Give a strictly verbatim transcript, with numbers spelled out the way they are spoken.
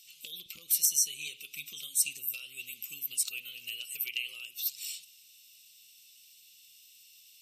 all the processes are here, but people don't see the value and the improvements going on in their everyday lives.